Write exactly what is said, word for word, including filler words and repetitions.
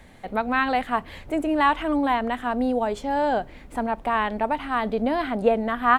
มากๆเลยค่ะจริงๆแล้วทางโรงแรมนะคะมีวอยเชอร์สำหรับการรับประทานดินเนอร์อาหารเย็นนะคะ